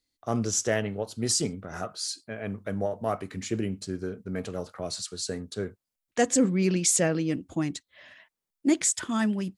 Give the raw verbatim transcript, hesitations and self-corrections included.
understanding what's missing, perhaps, and, and what might be contributing to the, the mental health crisis we're seeing too. That's a really salient point. Next time we